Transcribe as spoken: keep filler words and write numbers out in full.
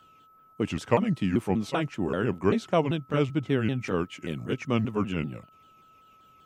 which is coming to you from the sanctuary of Grace Covenant Presbyterian Church in Richmond, Virginia.